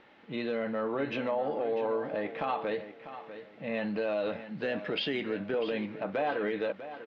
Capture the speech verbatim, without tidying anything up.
either an original or a copy, and uh, then proceed with building a battery that